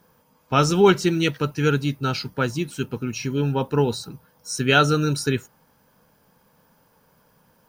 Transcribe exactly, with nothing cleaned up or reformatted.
Позвольте мне подтвердить нашу позицию по ключевым вопросам, связанным с реформой.